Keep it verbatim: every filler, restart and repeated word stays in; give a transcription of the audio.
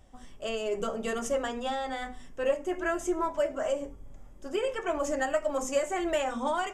eh, yo no sé mañana, pero este próximo, pues, eh, tú tienes que promocionarlo como si es el mejor